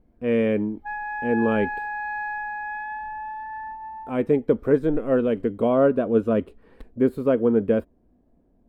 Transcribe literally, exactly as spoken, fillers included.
and and like I think the prison or like the guard that was like this was like when the death